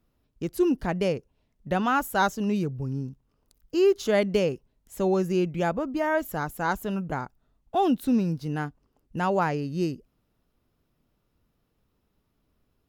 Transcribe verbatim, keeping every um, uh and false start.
Yetum ka dɛ dɛm asase no yɛ bonyin. Iyi kyerɛ dɛ sɛ wɔdze aduaba biara si asase no do a ontum ngyina na wayɛ yie.